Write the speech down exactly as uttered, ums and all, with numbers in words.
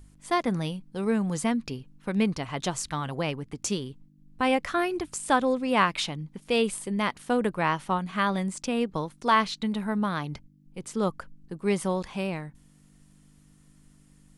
Suddenly, the room was empty, for Minta had just gone away with the tea. By a kind of subtle reaction, the face in that photograph on Hallin's table flashed into her mind, its look, the grizzled hair.